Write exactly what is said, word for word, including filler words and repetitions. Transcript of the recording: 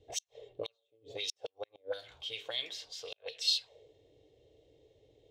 Let's change these to linear keyframes so that it's